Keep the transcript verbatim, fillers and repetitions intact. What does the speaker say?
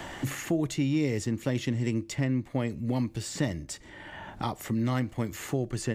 forty years, inflation hitting ten point one percent, up from nine point four percent